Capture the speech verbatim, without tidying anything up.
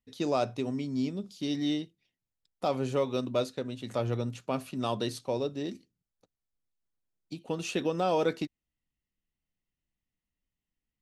que lá tem um menino que ele tava jogando, basicamente, ele tava jogando tipo uma final da escola dele. E quando chegou na hora que